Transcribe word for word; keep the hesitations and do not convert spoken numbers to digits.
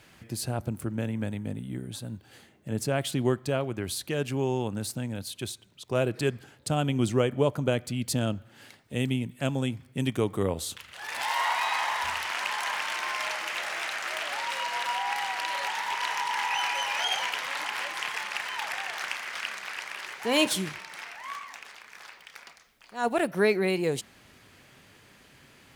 This happened for many, many, many years, and and it's actually worked out with their schedule and this thing, and it's just, I was glad it did. Timing was right. Welcome back to E-Town, Amy and Emily, Indigo Girls. Thank you. God, what a great radio show.